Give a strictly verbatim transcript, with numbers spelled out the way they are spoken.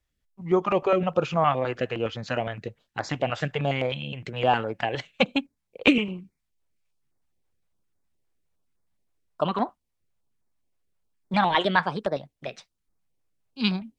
Yo creo que hay una persona más bajita que yo, sinceramente. Así, para no sentirme intimidado y tal. ¿Cómo, cómo? No, alguien más bajito que yo, de hecho. Ujú.